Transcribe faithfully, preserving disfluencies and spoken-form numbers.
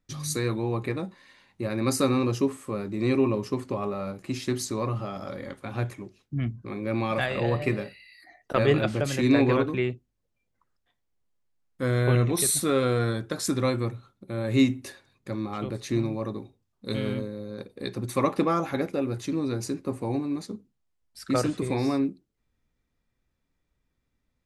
شخصية جوه كده. يعني مثلا أنا بشوف دينيرو، لو شفته على كيس شيبسي ورا ه- يعني هاكله مم. من غير ما أعرف هو كده. أي- طب ايه فاهم؟ الافلام اللي الباتشينو بتعجبك برضو. ليه؟ قول أه لي بص، كده. أه تاكسي درايفر، أه هيت كان مع شفته. الباتشينو برضو. امم. أه طب اتفرجت بقى على حاجات لالباتشينو زي سنت اوف وومن مثلا؟ في سنت اوف سكارفيس. وومن.